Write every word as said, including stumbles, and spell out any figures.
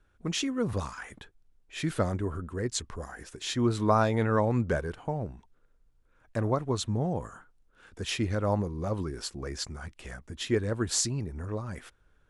When she revived, she found to her great surprise that she was lying in her own bed at home, and what was more, that she had on the loveliest lace nightcap that she had ever seen in her life.